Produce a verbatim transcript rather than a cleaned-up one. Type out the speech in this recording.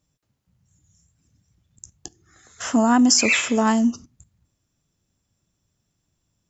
фламес оф лайф